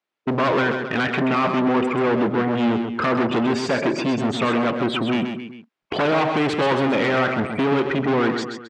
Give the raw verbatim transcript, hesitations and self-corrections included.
Butler, and I could not be more thrilled to bring you coverage of this second season starting up this week. Playoff baseball is in the air. I can feel it. People are excited.